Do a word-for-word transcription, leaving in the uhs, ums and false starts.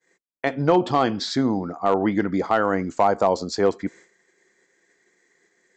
At no time soon are we going to be hiring five thousand salespeople